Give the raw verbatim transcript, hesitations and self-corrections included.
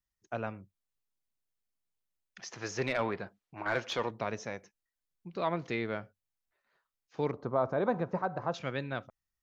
قلم. استفزني قوي ده وما عرفتش ارد عليه ساعتها. قمت عملت ايه بقى؟ فرت بقى، تقريبا كان في حد حاش ما بيننا.